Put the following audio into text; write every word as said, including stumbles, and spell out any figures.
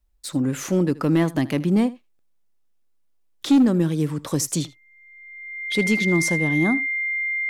sont le fonds de commerce d'un cabinet. Qui nommeriez-vous trustee ? J'ai dit que je n'en savais rien.